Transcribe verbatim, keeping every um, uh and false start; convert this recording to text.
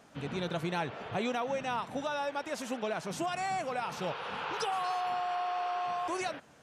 Que tiene otra final. Hay una buena jugada de Matías, es un golazo. Suárez, golazo. ¡Gol! Estudiantes.